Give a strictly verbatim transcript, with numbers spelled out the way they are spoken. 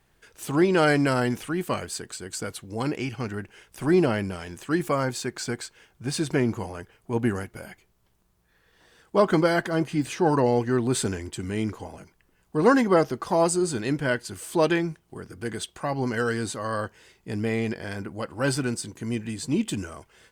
three nine nine, three five six six. That's one eight hundred, three nine nine, three five six six. This is Maine Calling. We'll be right back. Welcome back. I'm Keith Shortall. You're listening to Maine Calling. We're learning about the causes and impacts of flooding, where the biggest problem areas are in Maine, and what residents and communities need to know